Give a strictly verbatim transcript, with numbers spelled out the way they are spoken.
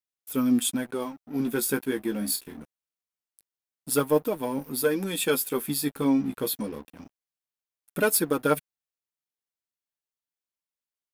Astronomicznego Uniwersytetu Jagiellońskiego. Zawodowo zajmuje się astrofizyką i kosmologią. W pracy badawczej